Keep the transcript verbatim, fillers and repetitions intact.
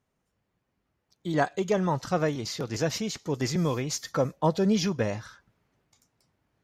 Il a également travaillé sur des affiches pour des humoristes comme Anthony Joubert.